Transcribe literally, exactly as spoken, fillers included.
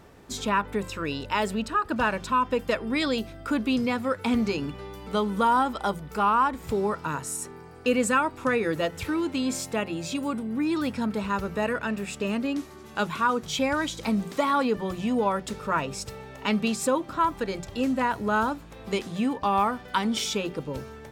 Chapter three, as we talk about a topic that really could be never-ending, the love of God for us. It is our prayer that through these studies you would really come to have a better understanding of how cherished and valuable you are to Christ, and be so confident in that love that you are unshakable.